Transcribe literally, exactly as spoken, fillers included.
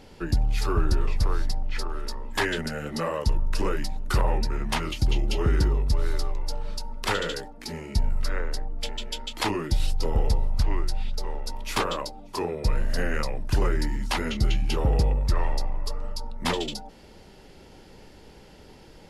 Straight trail, straight trail. In and out of play, call me Mister Well. Pack in, pack in. Push star, push star. Trap going ham, plays in the yard. No